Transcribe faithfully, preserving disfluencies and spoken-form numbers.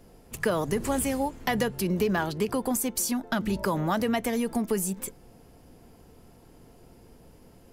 Core deux point zéro adopte une démarche d'éco-conception impliquant moins de matériaux composites